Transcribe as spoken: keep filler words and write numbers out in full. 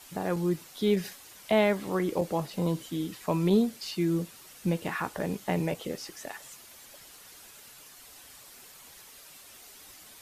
that I would give every opportunity for me to make it happen and make it a success.